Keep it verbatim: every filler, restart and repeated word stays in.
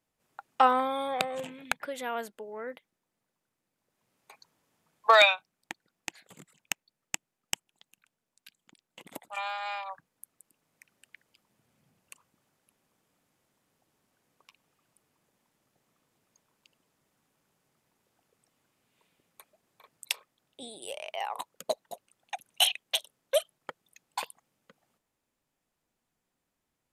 Um, cause I was bored. Bruh. Um. Yeah.